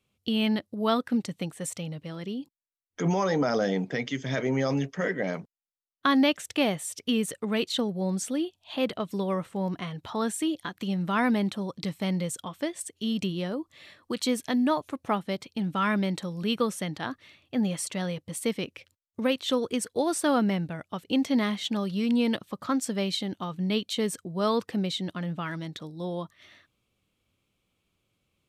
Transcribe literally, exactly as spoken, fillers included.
Ian, welcome to Think Sustainability. Good morning, Marlene. Thank you for having me on the program. Our next guest is Rachel Walmsley, Head of Law Reform and Policy at the Environmental Defenders Office, E D O, which is a not-for-profit environmental legal centre in the Australia Pacific. Rachel is also a member of International Union for Conservation of Nature's World Commission on Environmental Law.